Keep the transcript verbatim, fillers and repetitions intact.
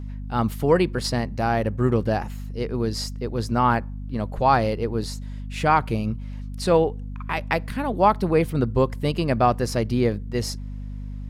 um, forty percent died a brutal death. It was it was not, you know, quiet. It was shocking. So I, I kind of walked away from the book thinking about this idea of this